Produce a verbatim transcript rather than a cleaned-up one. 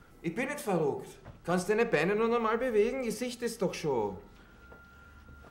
Ich bin nicht verrückt. Kannst deine Beine nur normal bewegen? Ich sehe das doch schon.